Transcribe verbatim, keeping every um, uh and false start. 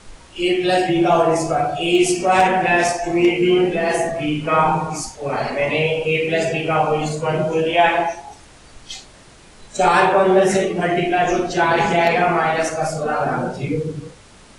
a plus b का whole square, a square plus two A B plus b का square. मैंने a plus b का whole square बोल दिया है। चार को अंदर से मल्टीप्लाई जो चार क्या आएगा माइनस का सोलह बराबर जीरो।